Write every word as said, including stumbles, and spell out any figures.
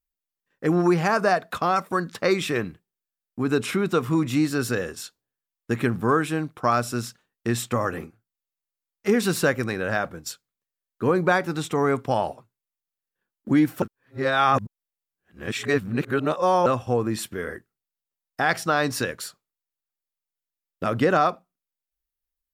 And when we have that confrontation with the truth of who Jesus is, the conversion process is starting. Here's the second thing that happens. Going back to the story of Paul, we, yeah, the Holy Spirit. Acts nine six. Now get up,